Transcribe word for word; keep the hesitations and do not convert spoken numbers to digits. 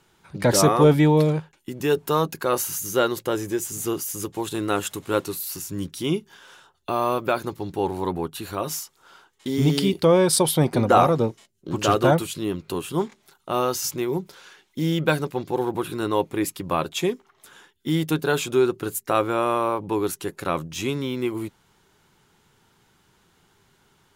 Как да, се е появила? Идеята, така, с, заедно с тази идея се, се започна и нашето приятелство с Ники. А, бях на Пампорово, работих аз. И... Ники, той е собственика на да, бара, да почертаем. Да, да уточним точно а, с него. И бях на Пампорово, работих на едно апрейски барче. И той трябваше да дойде да представя българския крафт джин и негови